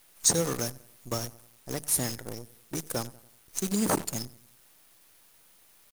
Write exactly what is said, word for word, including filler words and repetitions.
Children by Alexandre become significant